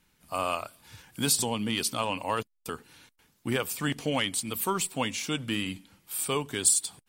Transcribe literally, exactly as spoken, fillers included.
Uh, this is on me. It's not on Arthur. We have three points, and the first point should be focused